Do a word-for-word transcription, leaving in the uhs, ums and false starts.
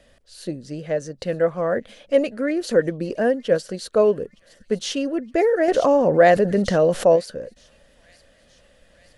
Susie has a tender heart, and it grieves her to be unjustly scolded, but she would bear it all rather than tell a falsehood.